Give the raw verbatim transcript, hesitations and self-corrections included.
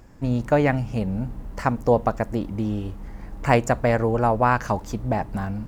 นี้ก็ยังเห็นทำตัวปกติดีใครจะไปรู้เราว่าเขาคิดแบบนั้น